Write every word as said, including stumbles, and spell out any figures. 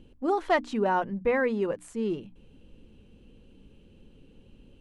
We'll fetch you out and bury you at sea.